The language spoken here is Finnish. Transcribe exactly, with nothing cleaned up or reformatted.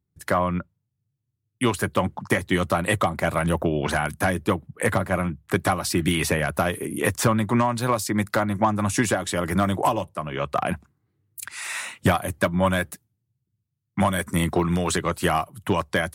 mitkä on just, että on tehty jotain ekan kerran joku uusi ääni, tai joku, ekan kerran tällaisia biisejä, tai että se on niin kuin, ne on sellaisia, mitkä on niin kuin antanut sysäyksiä jälkeen, ne on niin kuin aloittanut jotain. Ja että monet, monet niin kuin muusikot ja tuottajat